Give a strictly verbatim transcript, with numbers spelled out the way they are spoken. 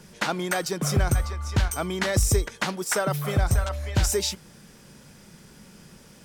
I'm in Argentina, I'm in S A, I'm with Sarafina. She say she